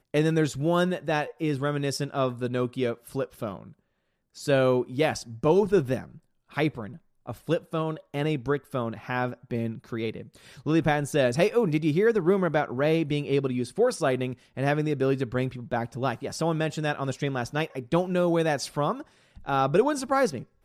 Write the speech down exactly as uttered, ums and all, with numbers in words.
And then there's one that is reminiscent of the Nokia flip phone. So yes, both of them, Hyperen, a flip phone and a brick phone, have been created. Lily Patton says, hey, Odin, did you hear the rumor about Ray being able to use Force Lightning and having the ability to bring people back to life? Yeah, someone mentioned that on the stream last night. I don't know where that's from, uh, but it wouldn't surprise me.